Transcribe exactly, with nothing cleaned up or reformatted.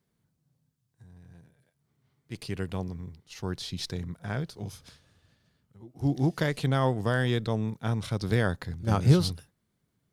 Uh, pik je er dan een soort systeem uit? Of hoe, hoe kijk je nou waar je dan aan gaat werken? Nou, heel,